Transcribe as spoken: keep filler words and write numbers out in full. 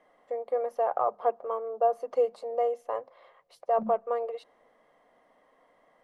Çünkü mesela apartmanda site içindeysen işte apartman giriş